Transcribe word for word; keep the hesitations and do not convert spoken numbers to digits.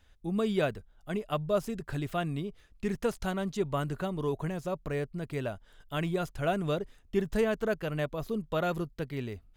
Umayyad आणि Abbasid खलिफांनी तीर्थस्थानांचे बांधकाम रोखण्याचा प्रयत्न केला आणि या स्थळांवर तीर्थयात्रा करण्यापासून परावृत्त केले.